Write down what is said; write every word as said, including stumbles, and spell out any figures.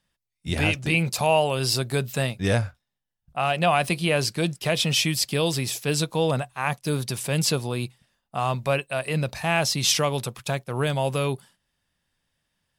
you Be, to, being tall is a good thing. Yeah. Uh, no, I think he has good catch and shoot skills. He's physical and active defensively. Um, but uh, in the past, he struggled to protect the rim, although